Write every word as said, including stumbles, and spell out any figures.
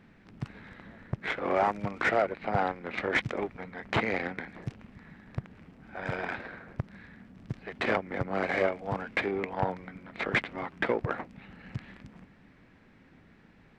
So I'm going to try to find the first opening I can. And, uh, they tell me I might have one or two along in the first of October.